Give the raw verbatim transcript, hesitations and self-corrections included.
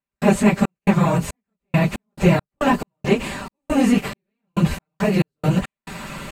cinquante quarante et un quarante et un pour la commander ou nous écrivez une radio zone